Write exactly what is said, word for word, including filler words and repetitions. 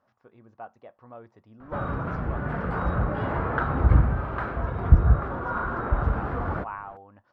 he was about to get promoted. He lost his run. Clown.